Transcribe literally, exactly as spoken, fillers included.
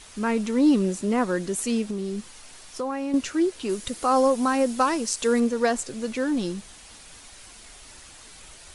My dreams never deceive me, so I entreat you to follow my advice during the rest of the journey.